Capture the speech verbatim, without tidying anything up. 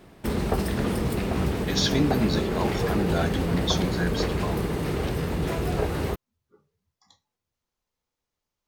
Es finden sich auch Anleitungen zum Selbstbau.